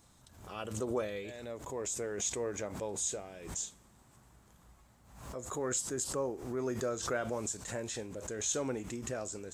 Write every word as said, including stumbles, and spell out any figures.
out of the way. And of course there is storage on both sides. Of course this boat really does grab one's attention, but there's so many details in this